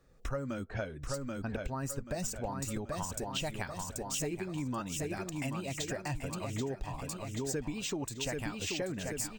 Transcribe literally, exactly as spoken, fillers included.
promo codes promo and applies the best one to your cart at checkout, saving you money without any extra effort on your part. So be sure to check out the show notes